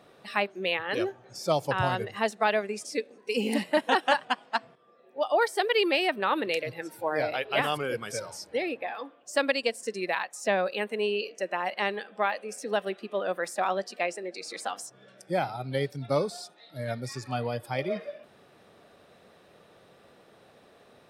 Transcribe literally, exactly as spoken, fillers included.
hype man. Yep. Self-appointed. Um, has brought over these two. The well, or somebody may have nominated him for yeah, it. I, I yeah. nominated myself. There you go. Somebody gets to do that. So Anthony did that and brought these two lovely people over. So I'll let you guys introduce yourselves. Yeah, I'm Nathan Bose, and this is my wife, Heidi.